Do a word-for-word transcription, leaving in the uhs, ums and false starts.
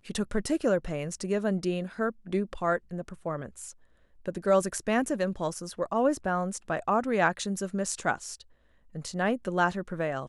He took particular pains to give Undine her due part in the performance, but the girl's expansive impulses were always balanced by odd reactions of mistrust, and tonight the latter prevailed.